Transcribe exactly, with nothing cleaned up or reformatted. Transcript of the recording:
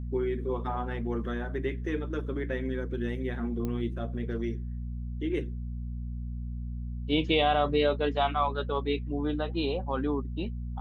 कोई तो हाँ नहीं बोल रहा है, अभी देखते हैं, मतलब कभी टाइम मिला तो जाएंगे हम दोनों ही साथ में कभी। ठीक है। ठीक है यार, अभी अगर जाना होगा तो अभी एक मूवी लगी है हॉलीवुड की,